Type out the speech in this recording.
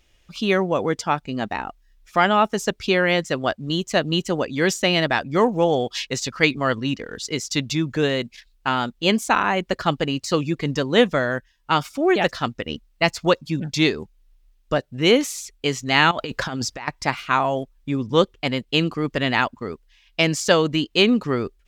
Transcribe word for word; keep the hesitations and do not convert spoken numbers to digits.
hear what we're talking about. Front office appearance and what Mita, Mita, what you're saying about your role is to create more leaders, is to do good um, inside the company so you can deliver uh, for yes. the company. That's what you yeah. do. But this is now, it comes back to how you look at an in-group and an out-group. And so the in-group